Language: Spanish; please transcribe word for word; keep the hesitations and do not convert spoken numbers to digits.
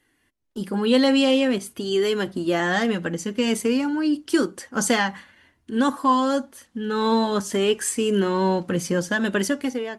Y como yo la vi a ella vestida y maquillada, y me pareció que se veía muy cute. O sea, no hot, no sexy, no preciosa. Me pareció que se veía